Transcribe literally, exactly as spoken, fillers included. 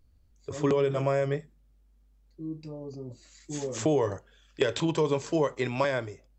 The full roll in Miami? two thousand four. Four. Yeah, two thousand four in Miami.